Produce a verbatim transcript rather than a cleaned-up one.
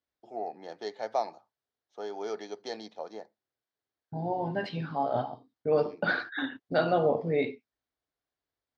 户免费开放的，所以我有这个便利条件。哦，那挺好的。如果 嗯。那那我会